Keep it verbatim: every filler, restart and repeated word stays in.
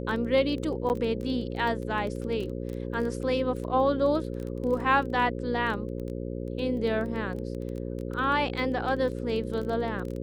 I'm ready to obey thee as thy slave, and the slave of all those who have that lamp in their hands." I and the other slaves were the lamp.